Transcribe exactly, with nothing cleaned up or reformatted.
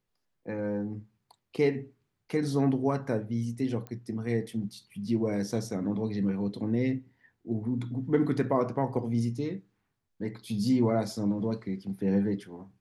Euh, quel- Quels endroits tu as visité, genre que t'aimerais, tu, me- tu dis, ouais, ça, c'est un endroit que j'aimerais retourner, ou, ou même que tu n'as pas, t'as pas encore visité, mais que tu dis, voilà, c'est un endroit que- qui me fait rêver, tu vois.